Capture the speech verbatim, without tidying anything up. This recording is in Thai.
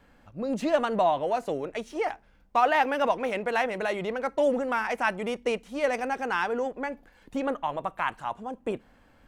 มึงเชื่อมันบอกว่าศูนย์ไอ้เชี่ยตอนแรกแม่งก็บอกไม่เห็นเป็นไรไม่เห็นเป็นไรอยู่ดีมันก็ตุ้มขึ้นมาไอ้สัตว์อยู่ดีติดที่อะไรกันนักหนาไม่รู้แม่งที่มันออกมาประกาศข่าวเพราะมันปิด